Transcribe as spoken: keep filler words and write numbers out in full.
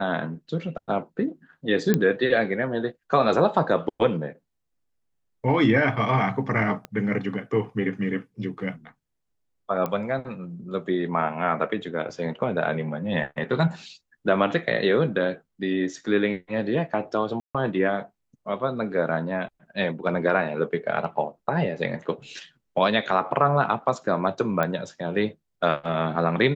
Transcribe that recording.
hancur, tapi ya sudah dia akhirnya milih. Kalau nggak salah Vagabond deh. Oh iya, oh, aku pernah dengar juga tuh mirip-mirip juga. Vagabond kan lebih manga, tapi juga seingatku ada animenya ya. Itu kan dalam arti kayak ya udah di sekelilingnya dia kacau semua, dia apa negaranya eh bukan negaranya lebih ke arah kota ya seingatku. Pokoknya kalah perang lah apa segala macam, banyak sekali uh, halang rin